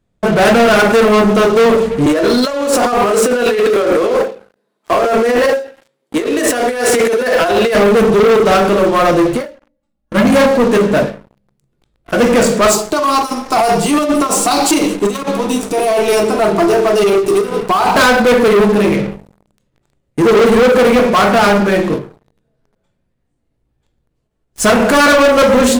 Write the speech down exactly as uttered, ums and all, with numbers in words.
Banner ಹಾಕಿರುವಂತದ್ದು ಎಲ್ಲವೂ ಸಹ ಮನಸ್ಸಿನಲ್ಲಿ ಇಟ್ಕೊಂಡು ಅವರ ಮೇಲೆ ಎಲ್ಲಿ ಸಮಯ ಸಿಕ್ಕಿದ್ರೆ ಅಲ್ಲಿ ಅವರು ದೂರು ದಾಖಲು ಮಾಡೋದಕ್ಕೆ ರೆಡಿಯಾಗಿ ಕೂತಿರ್ತಾರೆ. ಅದಕ್ಕೆ ಸ್ಪಷ್ಟವಾದಂತಹ ಜೀವಂತ ಸಾಕ್ಷಿ ಇದೇ ಪುನೀತ್ ಕೆರೆಹಳ್ಳಿ ಅಂತ ನಾನು ಪದೇ ಪದೇ ಹೇಳ್ತೀನಿ. ಇದು ಪಾಠ ಆಗ್ಬೇಕು ಯುವಕರಿಗೆ, ಇದು ಯುವಕರಿಗೆ ಪಾಠ ಆಗ್ಬೇಕು. ಸರ್ಕಾರವನ್ನು ದೂಷಣೆ